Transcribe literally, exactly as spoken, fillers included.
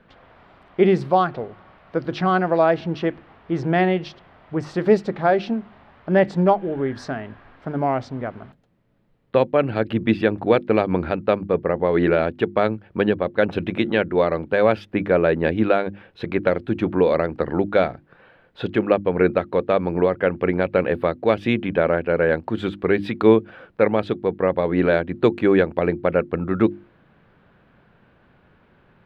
It is vital that the China relationship is managed with sophistication, and that's not what we've seen from the Morrison government. Topan Hagibis yang kuat telah menghantam beberapa wilayah Jepang, menyebabkan sedikitnya dua orang tewas, tiga lainnya hilang, sekitar tujuh puluh orang terluka. Sejumlah pemerintah kota mengeluarkan peringatan evakuasi di daerah-daerah yang khusus berisiko, termasuk beberapa wilayah di Tokyo yang paling padat penduduk.